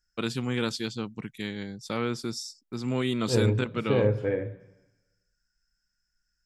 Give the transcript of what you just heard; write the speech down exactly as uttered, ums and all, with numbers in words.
pareció muy gracioso porque, ¿sabes? Es, es muy Sí, inocente, sí, pero sí.